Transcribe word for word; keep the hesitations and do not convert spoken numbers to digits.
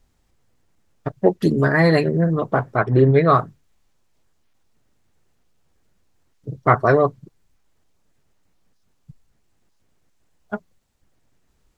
พวกกิ่งไม้อะไรก็มาปักปักดินไว้ก่อนปักไว้ว่า